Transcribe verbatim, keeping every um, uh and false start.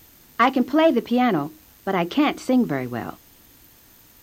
I can play the piano, but I can't sing very well.